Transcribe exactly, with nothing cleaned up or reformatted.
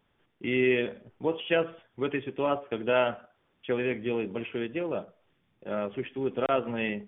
И вот сейчас в этой ситуации, когда человек делает большое дело, существуют разные